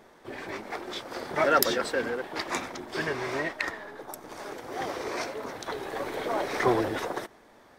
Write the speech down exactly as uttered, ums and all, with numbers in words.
Era para sedere. Bene, bene. Come